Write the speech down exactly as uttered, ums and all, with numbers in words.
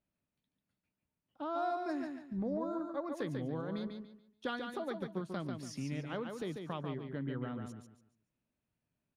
Um, more? I would say more. I mean, John, it's not like the first time we've seen it. I would say it's probably going to be around this